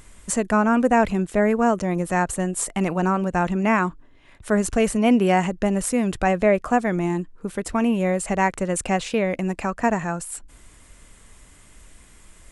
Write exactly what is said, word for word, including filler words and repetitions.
This had gone on without him very well during his absence, and it went on without him now, for his place in India had been assumed by a very clever man who for twenty years had acted as cashier in the Calcutta house.